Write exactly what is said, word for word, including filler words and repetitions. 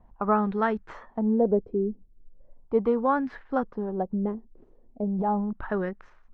around light and liberty, did they once flutter like gnats and young poets